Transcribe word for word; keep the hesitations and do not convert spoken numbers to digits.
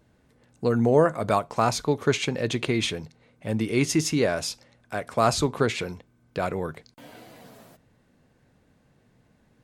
Learn more about classical Christian education and the A C C S at classical christian dot org.